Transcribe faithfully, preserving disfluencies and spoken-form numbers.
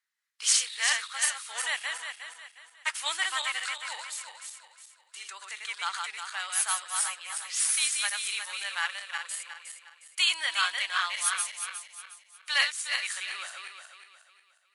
Die chirurg was gewonder. Ek wonder wat dit gekos. Die doktertjie lag toe die by onsself was en het presies wat hierdie wonderwerk gekos het. tien rand en half. Plus die geloof.